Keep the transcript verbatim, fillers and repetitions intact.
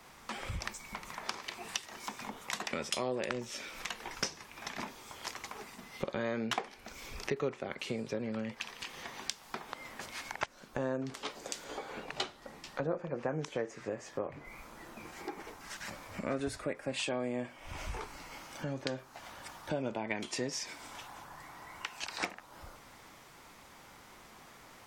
That's all it is. But um, they're good vacuums anyway. Um, I don't think I've demonstrated this, but I'll just quickly show you how the Permabag empties.